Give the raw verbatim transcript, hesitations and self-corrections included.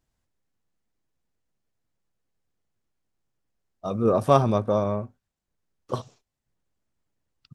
ببقى فاهمك اه.